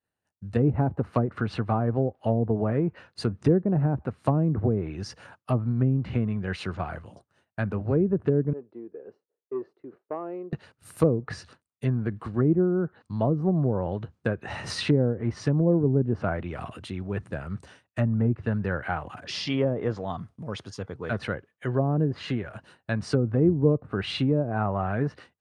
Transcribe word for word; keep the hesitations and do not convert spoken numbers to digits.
They have to fight for survival all the way. So they're going to have to find ways of maintaining their survival. And the way that they're going to do this is to find folks in the greater Muslim world that share a similar religious ideology with them and make them their allies. Shia Islam, more specifically. That's right. Iran is Shia. And so they look for Shia allies